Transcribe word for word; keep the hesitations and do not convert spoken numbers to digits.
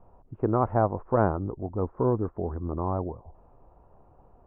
He cannot have a friend that will go further for him than I will.